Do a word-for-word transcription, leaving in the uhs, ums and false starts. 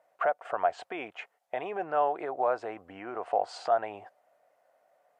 prepped for my speech, and even though it was a beautiful, sunny